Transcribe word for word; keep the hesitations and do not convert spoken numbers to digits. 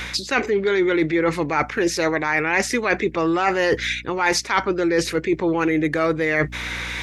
something really, really beautiful about Prince Edward Island. I see why people love it and why it's top of the list for people wanting to go there.